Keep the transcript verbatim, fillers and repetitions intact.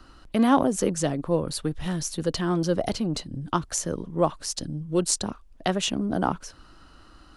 In our zigzag course we passed through the towns of Ettington, Oxhill, Roxton, Woodstock, Evesham, and Oxford.